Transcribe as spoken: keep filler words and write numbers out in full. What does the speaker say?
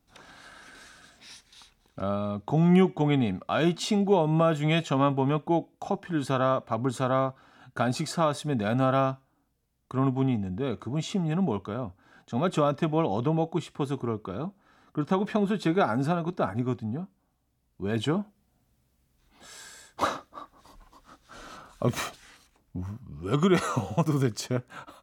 어, 공육공이 님, 아이 친구 엄마 중에 저만 보면 꼭 커피를 사라, 밥을 사라, 간식 사왔으면 내놔라 그러는 분이 있는데 그분 심리는 뭘까요? 정말 저한테 뭘 얻어먹고 싶어서 그럴까요? 그렇다고 평소 제가 안 사는 것도 아니거든요. 왜죠? 아, 왜 그래요 도대체?